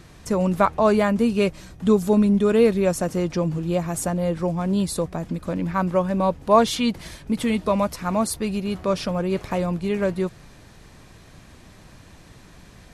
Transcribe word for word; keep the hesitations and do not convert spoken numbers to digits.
اون و آینده دومین دوره ریاست جمهوری حسن روحانی صحبت می‌کنیم. همراه ما باشید. میتونید با ما تماس بگیرید با شماره پیامگیر رادیو